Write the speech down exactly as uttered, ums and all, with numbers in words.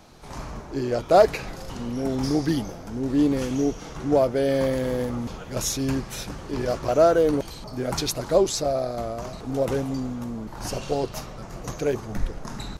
Et attaque, nous, nous vine, nous vine, nous, nous avem găsit apărare. Din această cauză, nu avem să pot trei puncte.